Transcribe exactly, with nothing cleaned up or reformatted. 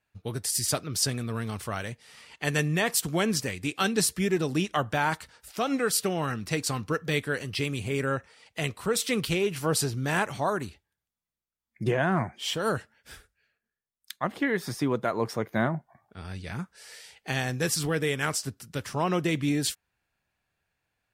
We'll get to see Satnam Singh in the ring on Friday. And then next Wednesday, the Undisputed Elite are back. Thunderstorm takes on Britt Baker and Jamie Hayter. And Christian Cage versus Matt Hardy. Yeah. Sure. I'm curious to see what that looks like now. Uh, yeah. And this is where they announced the, the Toronto debuts